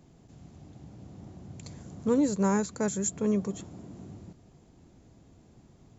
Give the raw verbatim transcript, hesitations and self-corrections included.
ну не знаю скажи что нибудь